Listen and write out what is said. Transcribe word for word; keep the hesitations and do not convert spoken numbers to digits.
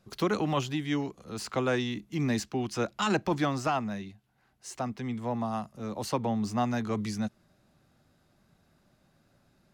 który umożliwił z kolei innej spółce, ale powiązanej z tamtymi dwoma osobom znanego biznesu,